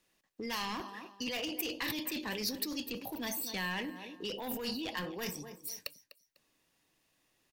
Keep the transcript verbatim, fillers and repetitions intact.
Là, il a été arrêté par les autorités provinciales et envoyé à Wazit.